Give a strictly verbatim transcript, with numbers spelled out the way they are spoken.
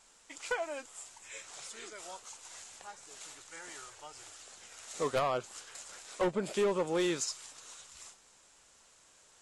Credits! As soon as I walk past it, there's a barrier of buzzing. Oh god. Open field of leaves.